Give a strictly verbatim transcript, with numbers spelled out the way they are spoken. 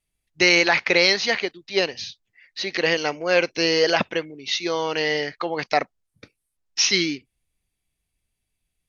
de las creencias que tú tienes. Si crees en la muerte, las premoniciones, cómo estar. Sí,